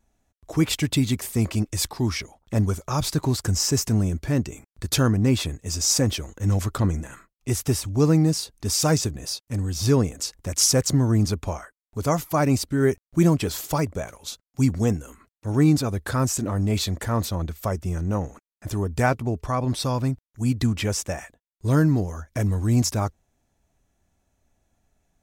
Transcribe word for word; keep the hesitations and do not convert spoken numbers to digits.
Quick strategic thinking is crucial, and with obstacles consistently impending, determination is essential in overcoming them. It's this willingness, decisiveness, and resilience that sets Marines apart. With our fighting spirit, we don't just fight battles, we win them. Marines are the constant our nation counts on to fight the unknown. And through adaptable problem solving, we do just that. Learn more at marines dot com.